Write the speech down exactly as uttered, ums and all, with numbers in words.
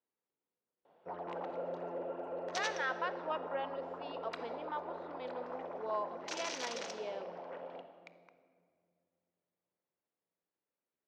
Ghana abatoɔ brɛ no si ɔpanim abosome no mu wɔ mfeɛ nnan biara mu.